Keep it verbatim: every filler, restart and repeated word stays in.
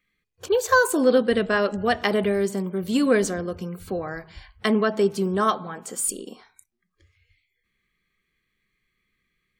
Can you tell us a little bit about what editors and reviewers are looking for and what they do not want to see?